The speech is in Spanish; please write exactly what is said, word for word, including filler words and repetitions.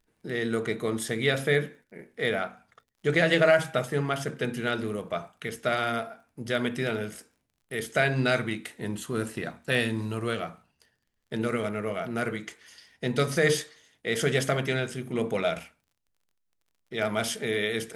eh, lo que conseguía hacer era, yo quería llegar a la estación más septentrional de Europa, que está ya metida en el, está en Narvik, en Suecia, en Noruega, en Noruega, Noruega, Narvik. Entonces, eso ya está metido en el círculo polar. Y además, eh, est-